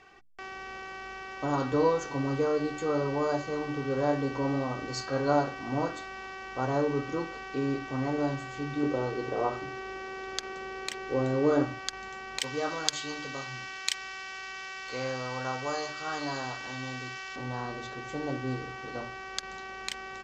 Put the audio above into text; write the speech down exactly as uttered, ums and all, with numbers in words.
Bueno, todos, como ya he dicho, voy a hacer un tutorial de cómo descargar mods para Eurotruck y ponerlo en su sitio para que trabajen. Pues bueno, copiamos la siguiente página, que os la voy a dejar en la, en el, en la descripción del vídeo, perdón.